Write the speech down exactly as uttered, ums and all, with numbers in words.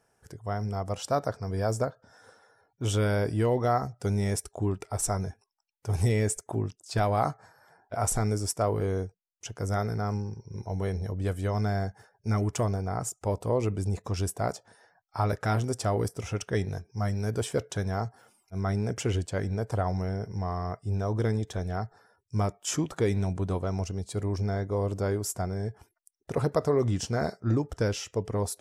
praktykowałem na warsztatach, na wyjazdach, że yoga to nie jest kult asany. To nie jest kult ciała. Asany zostały przekazane nam, obojętnie objawione, nauczone nas po to, żeby z nich korzystać, ale każde ciało jest troszeczkę inne. Ma inne doświadczenia, ma inne przeżycia, inne traumy, ma inne ograniczenia, ma ciutkę inną budowę, może mieć różnego rodzaju stany trochę patologiczne lub też po prostu